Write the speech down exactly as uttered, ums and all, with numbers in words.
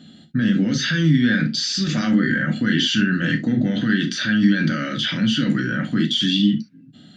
美国参议院司法委员会是美国国会参议院的常设委员会之一。